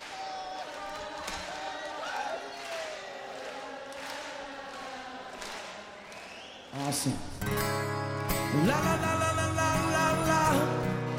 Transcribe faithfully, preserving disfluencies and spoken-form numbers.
Awesome. La la la la la la la la.